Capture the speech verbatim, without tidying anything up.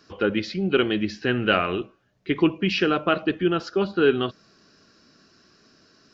di sindrome di Stendhal che colpisce la parte più nascosta del nostro